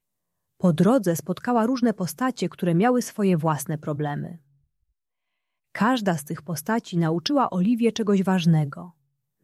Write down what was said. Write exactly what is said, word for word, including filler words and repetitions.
Po drodze spotkała różne postacie, które miały swoje własne problemy. Każda z tych postaci nauczyła Oliwię czegoś ważnego.